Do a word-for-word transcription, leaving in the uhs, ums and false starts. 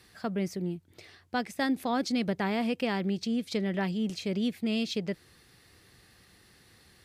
खबरें सुनिए। पाकिस्तान फ़ौज ने बताया है कि आर्मी चीफ जनरल राहील शरीफ ने शिद्दत